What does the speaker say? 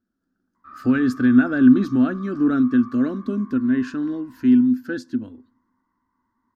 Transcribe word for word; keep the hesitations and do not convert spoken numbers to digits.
Fue estrenada el mismo año durante el Toronto International Film Festival.